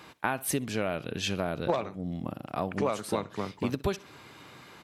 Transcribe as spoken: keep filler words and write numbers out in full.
há de sempre gerar, gerar claro. alguma, algum claro, discussão. Claro, claro, claro. E depois